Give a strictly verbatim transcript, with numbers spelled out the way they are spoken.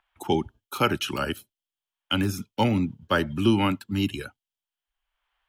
quote, cottage life and is owned by Bluant Media.